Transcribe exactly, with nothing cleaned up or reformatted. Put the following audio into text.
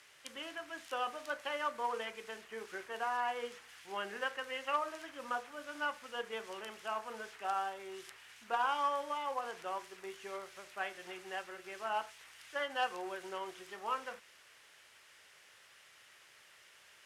The beard of a stub of a tail, bow-legged and two crooked eyes. One look of his old little mouth was enough for the devil himself in the skies. Bow wow, what a dog to be sure, for fighting he'd never give up. There never was known such a wonderful